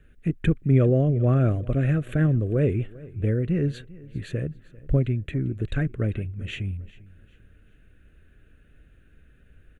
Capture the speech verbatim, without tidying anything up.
"It took me a long while, but I have found the way. There it is," he said, pointing to the typewriting machine.